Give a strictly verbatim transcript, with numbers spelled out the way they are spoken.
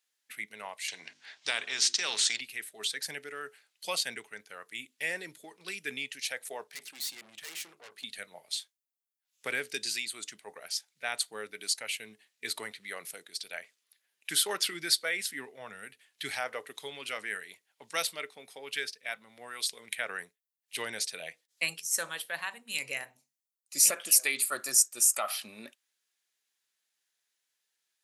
treatment option that is still C D K four six inhibitor plus endocrine therapy, and importantly, the need to check for P I K three C A mutation or P ten loss. But if the disease was to progress, that's where the discussion is going to be on focus today. To sort through this space, we are honored to have Doctor Komal Javeri, a breast medical oncologist at Memorial Sloan Kettering, join us today. Thank you so much for having me again. To Thank set the you. stage for this discussion,